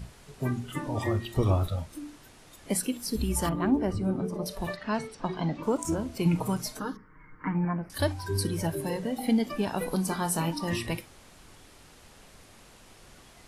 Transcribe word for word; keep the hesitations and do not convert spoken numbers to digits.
und auch als Berater. Es gibt zu dieser Langversion unseres Podcasts auch eine kurze, den Kurzpart. Ein Manuskript zu dieser Folge findet ihr auf unserer Seite Spektrum.